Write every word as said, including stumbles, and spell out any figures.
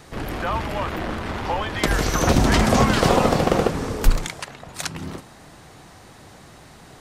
Down one. Calling the airstrike. Big fire, boss.